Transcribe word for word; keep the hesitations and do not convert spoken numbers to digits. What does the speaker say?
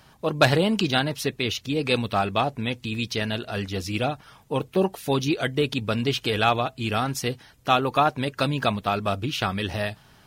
और बहरीन की जानिब से पेश किए गए मुतालबात में टीवी चैनल अल जजीरा और तुर्क फौजी अड्डे की बंदिश के अलावा ईरान से ताल्लुकात में कमी का मुतालबा भी शामिल है।